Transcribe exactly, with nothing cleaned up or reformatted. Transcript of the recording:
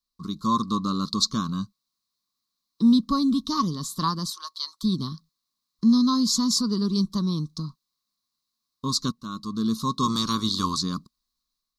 Ricordo dalla Toscana? Mi può indicare la strada sulla piantina? Non ho il senso dell'orientamento. Ho scattato delle foto meravigliose.